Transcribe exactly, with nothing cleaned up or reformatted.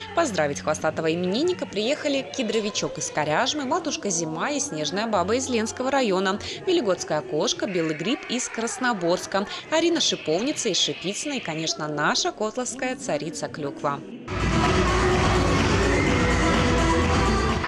Поздравить хвостатого именинника приехали Кедровичок из Коряжмы, Матушка Зима и Снежная баба из Ленского района, Велигодская кошка, Белый гриб из Красноборска, Арина Шиповница из Шипицына и, конечно, наша котловская царица Клюква.